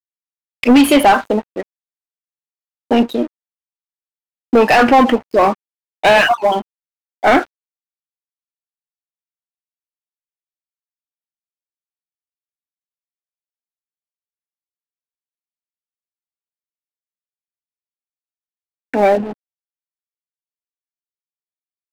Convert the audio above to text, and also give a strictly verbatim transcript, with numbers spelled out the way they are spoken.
Oui, c'est ça, c'est Mercure. Ok. Donc un point pour toi. Euh, un point. Hein? Ouais.